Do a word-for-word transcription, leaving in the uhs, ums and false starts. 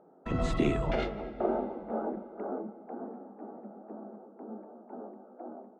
can steal.